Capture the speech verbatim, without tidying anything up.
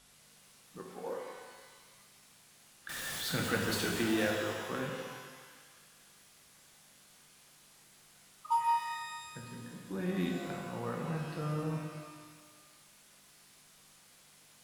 report. I'm just going to print this to a P D F real quick. Printing complete. I don't know where it went though.